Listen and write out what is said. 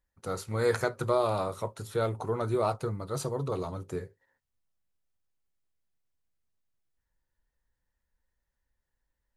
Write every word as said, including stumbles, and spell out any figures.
انت اسمه ايه، خدت بقى خبطت فيها الكورونا دي وقعدت من المدرسة برضو ولا عملت ايه؟